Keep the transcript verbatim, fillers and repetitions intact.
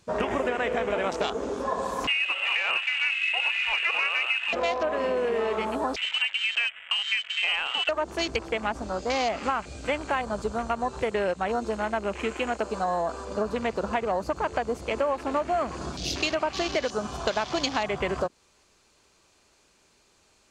どころではないタイムが出ました。いちメートルで日本人がついてきてますので、まあ、前回の自分が持っている、まあ、よんじゅうななびょうきゅうきゅうの時のごじゅうメートル入りは遅かったですけど、その分スピードがついてる分きっと楽に入れてると。